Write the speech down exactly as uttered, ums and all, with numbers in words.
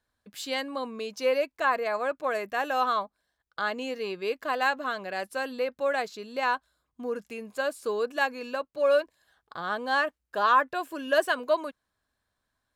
Reception मम्मीचेर एक कार्यावळ पळयतालों हांव आनी रेंवेखाला भांगराचो लेपोड आशिल्ल्या मुर्तींचो सोद लागिल्लो पळोवन आंगार कांटो फुल्लो सामको म्हज्या.